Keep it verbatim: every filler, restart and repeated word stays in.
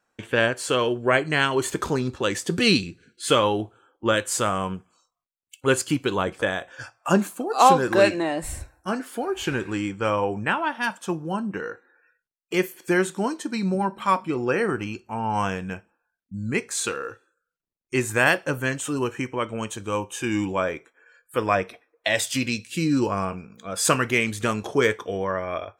that. So right now it's the clean place to be. So let's um let's keep it like that. Unfortunately, oh goodness. Unfortunately, though, now I have to wonder if there's going to be more popularity on Mixer. Is that eventually what people are going to go to, like for like S G D Q, um, uh, Summer Games Done Quick, or uh,